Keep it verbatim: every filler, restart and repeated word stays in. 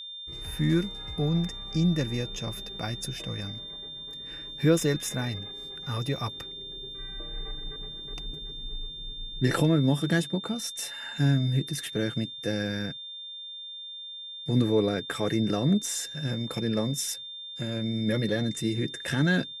für und in der Wirtschaft beizusteuern. Hör selbst rein. Audio ab. Willkommen im Machergeist-Podcast. Ähm, heute das Gespräch mit der äh, wundervollen Karin Lanz. Ähm, Karin Lanz, ähm, ja, wir lernen sie heute kennen